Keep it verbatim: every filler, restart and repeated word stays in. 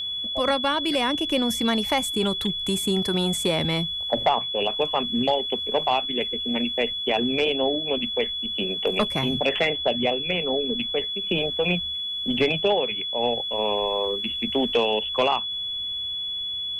Probabile anche che non si manifestino tutti i sintomi insieme. Esatto, la cosa molto probabile è che si manifesti almeno uno di questi sintomi. Okay. In presenza di almeno uno di questi sintomi, i genitori o uh, l'istituto scolastico